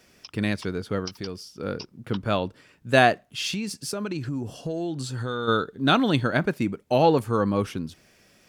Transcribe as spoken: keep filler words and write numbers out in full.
can answer this, whoever feels uh, compelled, that she's somebody who holds her, not only her empathy, but all of her emotions